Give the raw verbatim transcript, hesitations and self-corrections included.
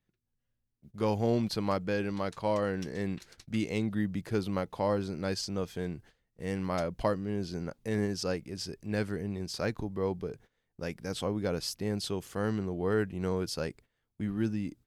go home to my bed in my car and, and be angry because my car isn't nice enough and and my apartment isn't, and it's like it's a never ending cycle, bro. But like that's why we gotta stand so firm in the word, you know. It's like we really